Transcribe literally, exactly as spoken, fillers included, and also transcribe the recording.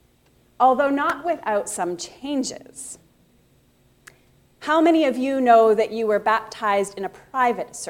although not without some changes. How many of you know that you were baptized in a private